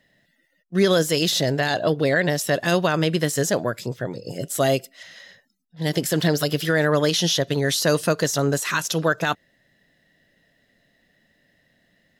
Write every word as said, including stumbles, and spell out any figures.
realization, that awareness that, oh, wow, maybe this isn't working for me. It's like, and I think sometimes like if you're in a relationship and you're so focused on this has to work out,